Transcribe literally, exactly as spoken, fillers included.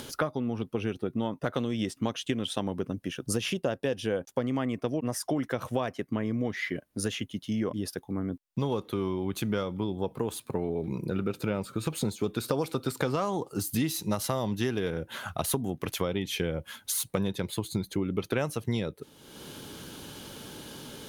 как он может пожертвовать, но так оно и есть. Макс Штирнер сам об этом пишет. Защита, опять же, в понимании того, насколько хватит моей мощи защитить ее. Есть такой момент. Ну вот, у тебя был вопрос про либертарианскую собственность. Вот из того, что ты сказал, здесь на самом деле особого противоречия с понятием собственности у либертарианцев нет.